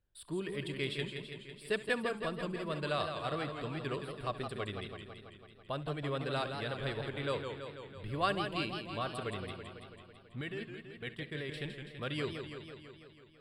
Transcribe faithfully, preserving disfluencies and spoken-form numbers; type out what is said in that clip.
School education September పంతొమ్మిది వందల అరవై తొమ్మిదిలో స్థాపించబడింది. పంతొమ్మిది వందల ఎనభై ఒకటిలో భివానీకి మార్చబడింది. మిడిల్ మెట్రిక్యులేషన్ మరియు